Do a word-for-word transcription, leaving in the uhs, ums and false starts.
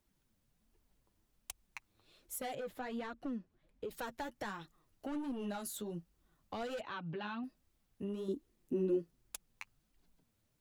Se efa yakun efa tata kuni nasu oye abla ni nu